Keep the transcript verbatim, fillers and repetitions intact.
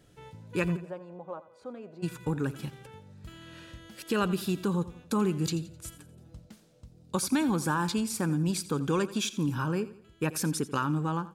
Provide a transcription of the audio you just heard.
Jak bych za ní mohla co nejdřív odletět. Chtěla bych jí toho tolik říct. osmého září jsem místo do letištní haly, jak jsem si plánovala,